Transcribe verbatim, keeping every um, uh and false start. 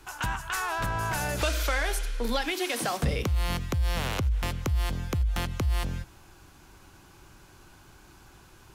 But first, let me take a selfie.